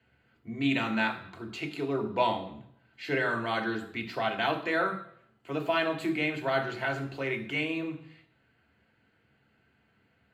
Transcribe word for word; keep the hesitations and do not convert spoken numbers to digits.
meat on that particular bone should Aaron Rodgers be trotted out there for the final two games. Rodgers hasn't played a game